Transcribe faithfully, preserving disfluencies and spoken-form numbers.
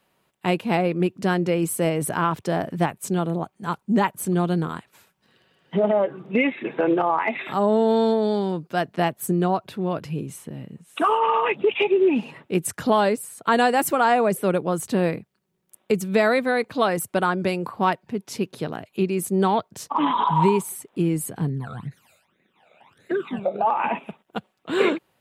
A K Mick Dundee says after, that's not a uh, that's not a knife. Uh, this is a knife. Oh, but that's not what he says. Oh, you're kidding me. It's close. I know, that's what I always thought it was too. It's very, very close, but I'm being quite particular. It is not, oh. This is a knife. This is a knife.